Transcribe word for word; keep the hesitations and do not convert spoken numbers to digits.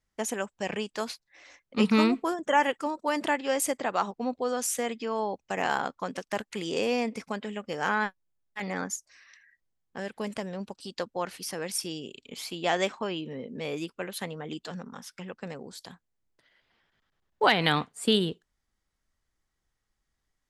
que hacen los perritos. Eh, ¿cómo Ujú. puedo entrar cómo puedo entrar yo a ese trabajo? ¿Cómo puedo hacer yo para contactar clientes? ¿Cuánto es lo que ganas? A ver, cuéntame un poquito, porfis, a ver si si ya dejo y me me dedico a los animalitos nomás, que es lo que me gusta. Bueno, sí,